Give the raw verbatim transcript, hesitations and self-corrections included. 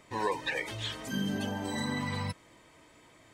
rotates.